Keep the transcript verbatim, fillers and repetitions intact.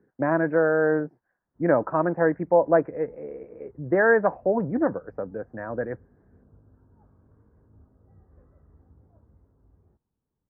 managers, you know, commentary people. Like, it, it, there is a whole universe of this now that if